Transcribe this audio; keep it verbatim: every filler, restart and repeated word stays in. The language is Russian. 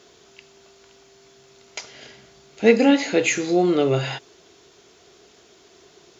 поиграть хочу в умного.